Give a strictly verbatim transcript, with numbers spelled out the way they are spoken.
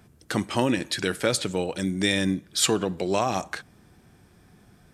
component to their festival and then sort of block